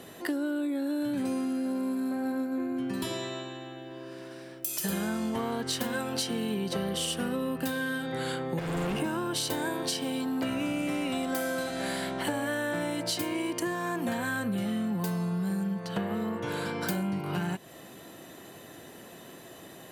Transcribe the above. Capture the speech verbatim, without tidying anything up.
个人。当我唱起这首歌，我又想起你了。还记得那年我们都很快。